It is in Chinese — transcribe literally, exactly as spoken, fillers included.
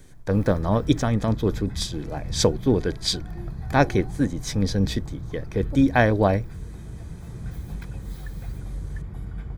等等，然后一张一张做出纸来，手做的纸，大家可以自己亲身去体验，可以 D I Y。